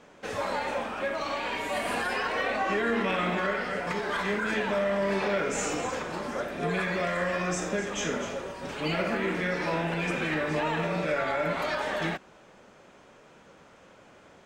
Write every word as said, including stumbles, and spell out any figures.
Here, Margaret, you, you may borrow this. You may borrow this picture. Whenever you get lonely to your mom and dad,